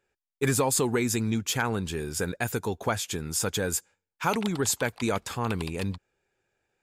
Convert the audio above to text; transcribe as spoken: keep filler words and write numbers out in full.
It is also raising new challenges and ethical questions such as, how do we respect the autonomy and